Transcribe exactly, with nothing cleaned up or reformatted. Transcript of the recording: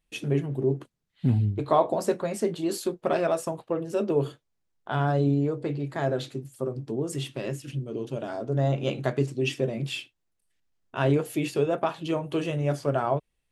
do mesmo grupo, Uhum. e qual a consequência disso para a relação com o polinizador. Aí eu peguei, cara, acho que foram doze espécies no meu doutorado, né, em capítulos diferentes. Aí eu fiz toda a parte de ontogenia floral,